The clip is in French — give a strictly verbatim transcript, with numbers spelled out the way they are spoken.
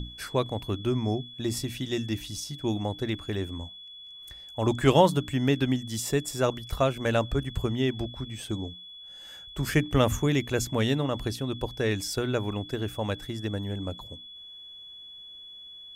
Choix qu'entre deux mots, laisser filer le déficit ou augmenter les prélèvements. En l'occurrence, depuis mai deux mille dix-sept, ces arbitrages mêlent un peu du premier et beaucoup du second. Touchées de plein fouet, les classes moyennes ont l'impression de porter à elles seules la volonté réformatrice d'Emmanuel Macron.